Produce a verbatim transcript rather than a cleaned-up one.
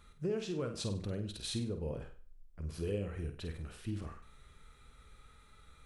There she went sometimes to see the boy, and there he had taken a fever.